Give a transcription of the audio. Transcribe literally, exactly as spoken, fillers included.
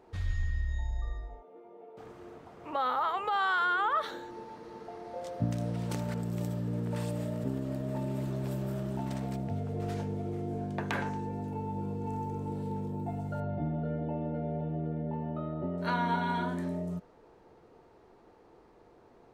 Mama! Uh...